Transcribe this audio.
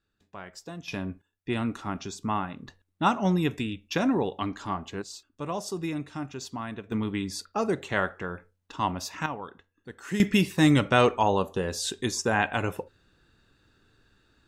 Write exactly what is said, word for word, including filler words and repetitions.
by extension, the unconscious mind. Not only of the general unconscious, but also the unconscious mind of the movie's other character, Thomas Howard. The creepy thing about all of this is that out of